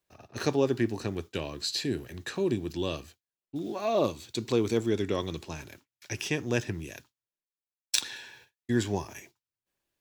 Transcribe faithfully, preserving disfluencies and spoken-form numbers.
a couple other people come with dogs too, and Cody would love, love to play with every other dog on the planet. I can't let him yet. Here's why.